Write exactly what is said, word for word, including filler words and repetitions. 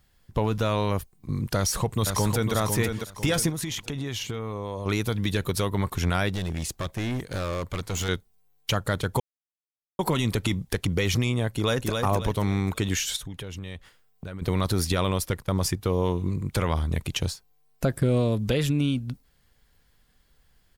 povedal, tá schopnosť tá koncentrácie. Schopnosť Ty asi musíš, keď ideš lietať, byť ako celkom akože najedený, vyspatý, pretože čaká ťa koľko hodín taký, taký bežný nejaký let, let ale let. Potom, keď už súťažne, dajme tomu na tú vzdialenosť, tak tam asi to trvá nejaký čas. Tak bežný